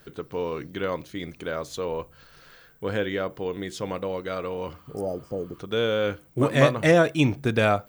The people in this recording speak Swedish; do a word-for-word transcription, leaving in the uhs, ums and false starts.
Ute på grönt fint gräs och, och härja på midsommardagar och, och allt möjligt. Och, det, och man, är, man... är inte det